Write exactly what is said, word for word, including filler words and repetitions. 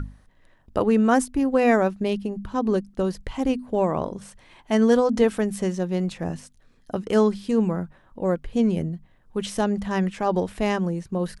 But we must beware of making public those petty quarrels and little differences of interest, of ill humor or opinion, which sometimes trouble families most